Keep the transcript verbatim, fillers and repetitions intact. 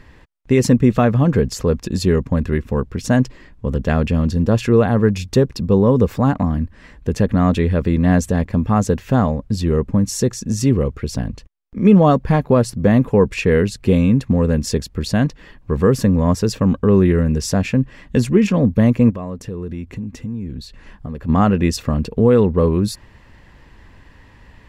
The S and P five hundred slipped zero point three four percent, while the Dow Jones Industrial Average dipped below the flat line. The technology-heavy NASDAQ Composite fell zero point six zero percent. Meanwhile, PacWest Bancorp shares gained more than six percent, reversing losses from earlier in the session as regional banking volatility continues. On the commodities front, oil rose